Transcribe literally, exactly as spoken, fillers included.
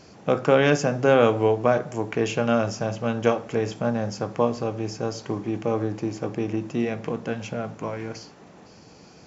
A career centre will provide vocational Assessment job placement and support services to people with disabilities and potential employers